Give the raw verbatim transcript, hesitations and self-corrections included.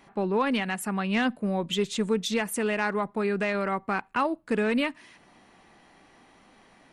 Polônia, nessa manhã, com o objetivo de acelerar o apoio da Europa à Ucrânia,